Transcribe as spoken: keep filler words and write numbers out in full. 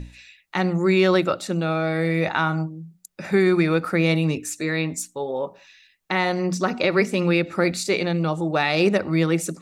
and really got to know um, who we were creating the experience for. And like everything, we approached it in a novel way that really supported